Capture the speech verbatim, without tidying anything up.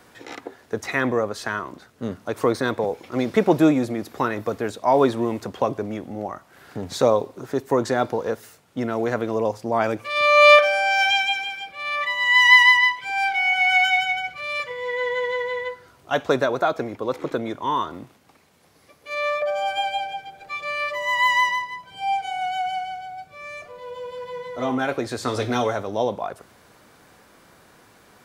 the timbre of a sound. Mm. Like for example, I mean, people do use mutes plenty, but there's always room to plug the mute more. Mm. So, if it, for example, if you know we're having a little line like, I played that without the mute, but let's put the mute on. It automatically just sounds like now we have a lullaby.